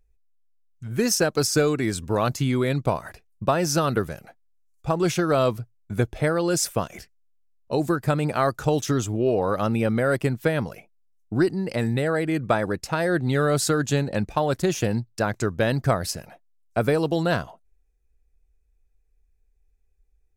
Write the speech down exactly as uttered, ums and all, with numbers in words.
This episode is brought to you in part by Zondervan, publisher of The Perilous Fight, Overcoming Our Culture's War on the American Family, written and narrated by retired neurosurgeon and politician Doctor Ben Carson. Available now.